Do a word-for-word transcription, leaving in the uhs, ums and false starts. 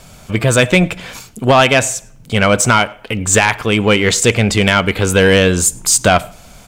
Because I think, well, I guess, you know, it's not exactly what you're sticking to now because there is stuff